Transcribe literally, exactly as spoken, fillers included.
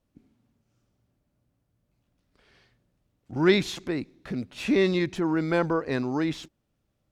Re-speak. Continue to remember and re-speak